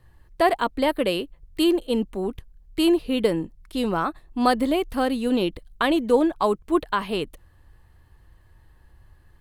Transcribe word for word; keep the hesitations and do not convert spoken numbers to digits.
तर आपल्याकडे तीन इनपुट तीन हिडन किंवा मधले थर युनिट आणि दोन आउटपुट आहेत.